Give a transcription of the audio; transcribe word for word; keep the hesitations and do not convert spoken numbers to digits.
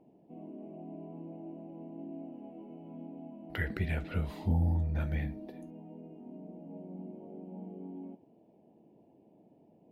Respira profundamente.